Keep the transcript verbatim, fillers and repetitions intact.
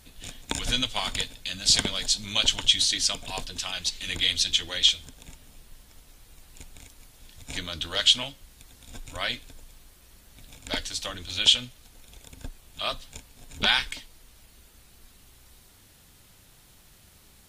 within the pocket, and this simulates much what you see some oftentimes in a game situation. Give him a directional, right, back to starting position, up, back,